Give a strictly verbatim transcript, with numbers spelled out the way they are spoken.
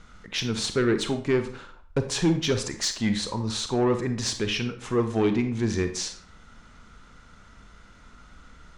of spirits will give a too just excuse on the score of indisposition for avoiding visits.